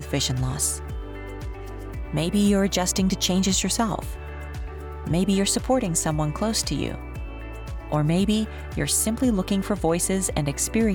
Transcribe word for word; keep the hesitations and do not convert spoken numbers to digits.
vision loss. Maybe you're adjusting to changes yourself. Maybe you're supporting someone close to you. Or maybe you're simply looking for voices and experiences